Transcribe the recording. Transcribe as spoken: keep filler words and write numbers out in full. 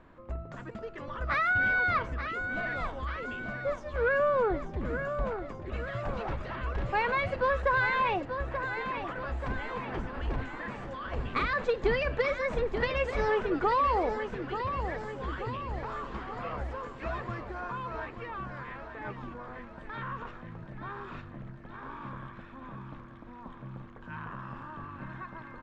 I've been thinking a lot about ah! snails recently. Ah! Slimy. This is rude. This is rude. Can you guys keep it down? Where am I supposed to hide? Supposed to hide? Snails recently. They're slimy. Algae, do your business and finish so we can go. So we can go.